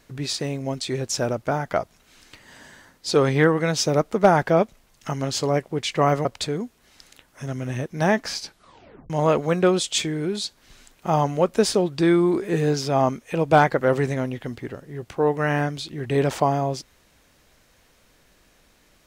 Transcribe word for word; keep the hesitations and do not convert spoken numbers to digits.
you'll be seeing once you hit Setup Backup. So here we're going to set up the backup. I'm going to select which drive up to, and I'm going to hit Next. I'm going to let Windows choose. Um, what this will do is um, it'll back up everything on your computer, your programs, your data files.